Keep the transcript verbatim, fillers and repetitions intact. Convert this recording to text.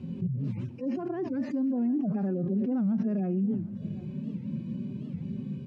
Esa transacción de venta para el hotel que van a hacer ahí,